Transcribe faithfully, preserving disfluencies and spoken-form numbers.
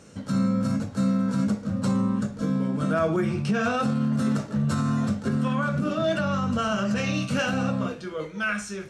The moment I wake up, before I put on my makeup, I do a massive